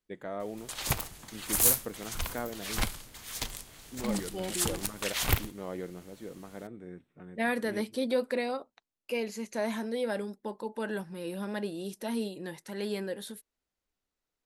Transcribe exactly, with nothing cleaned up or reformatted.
de cada uno. Incluso las personas caben ahí. Nueva En York no es la ciudad serio. más grande, Nueva York no es la ciudad más grande del La planeta. verdad Y es eso, que yo creo que él se está dejando llevar un poco por los medios amarillistas y no está leyendo lo suficiente.